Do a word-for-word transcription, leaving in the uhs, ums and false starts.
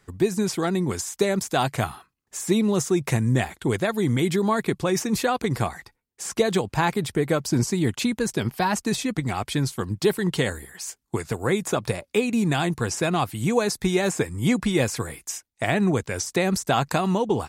for business running with Stamps dot com. Seamlessly connect with every major marketplace and shopping cart. Schedule package pickups and see your cheapest and fastest shipping options from different carriers, with rates up to eighty-nine percent off U S P S and U P S rates. And with the Stamps dot com mobile app.